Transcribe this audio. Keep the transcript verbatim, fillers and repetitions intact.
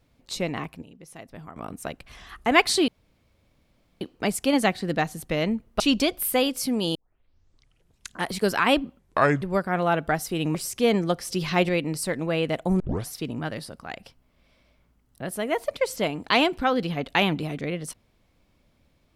chin acne besides my hormones. Like I'm actually, my skin is actually the best it's been. But she did say to me, uh, she goes, I, I work on a lot of breastfeeding. Your skin looks dehydrated in a certain way that only breastfeeding mothers look like. That's like, that's interesting. I am probably dehydrated. I am dehydrated. It's